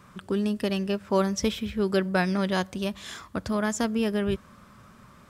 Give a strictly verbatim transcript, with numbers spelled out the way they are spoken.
बिल्कुल नहीं करेंगे, फ़ौरन से शुगर बर्न हो जाती है। और थोड़ा सा भी अगर